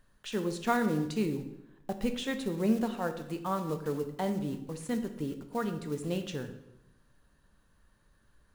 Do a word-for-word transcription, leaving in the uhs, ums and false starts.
The picture was charming too, a picture to wring the heart of the onlooker with envy or sympathy according to his nature.